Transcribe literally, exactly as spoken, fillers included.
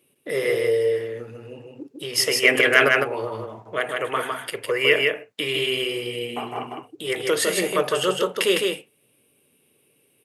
eh, y seguí entrenando como, bueno, lo más que podía. Y, y entonces, en cuanto yo toqué